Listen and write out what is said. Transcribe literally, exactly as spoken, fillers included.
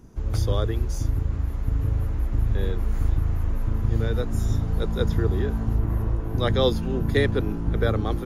sightings, and you know, that's that, that's really it. Like I was we were camping about a month